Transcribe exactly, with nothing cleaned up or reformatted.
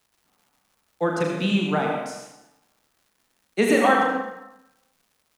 or to be right? Is it our